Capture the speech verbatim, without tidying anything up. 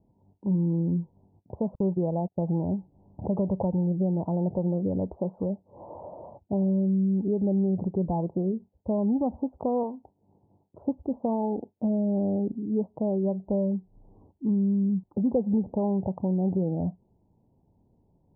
Mm, przeszły wiele pewnie. Tego dokładnie nie wiemy, ale na pewno wiele przeszły. Um, jedne mniej, drugie bardziej. To mimo wszystko wszystkie są e, jeszcze jakby mm, widać w nich tą taką nadzieję.